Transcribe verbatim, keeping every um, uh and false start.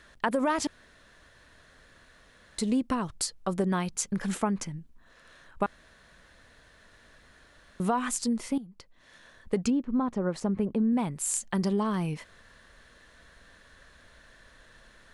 at the rat to leap out of the night and confront him. Vast and faint, the deep mutter of something immense and alive.